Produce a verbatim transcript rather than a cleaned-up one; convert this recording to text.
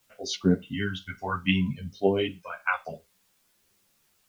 AppleScript years before being employed by Apple.